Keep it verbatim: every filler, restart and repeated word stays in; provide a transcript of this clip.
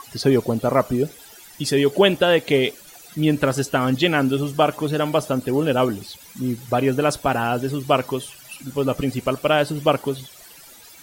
Entonces se dio cuenta rápido y se dio cuenta de que mientras estaban llenando esos barcos eran bastante vulnerables y varias de las paradas de esos barcos, pues la principal parada de esos barcos